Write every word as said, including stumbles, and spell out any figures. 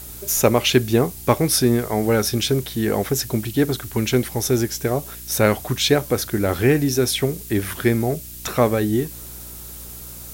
ça marchait bien. Par contre, c'est, en, voilà, c'est une chaîne qui, en fait, c'est compliqué parce que pour une chaîne française, et cetera, ça leur coûte cher parce que la réalisation est vraiment travaillée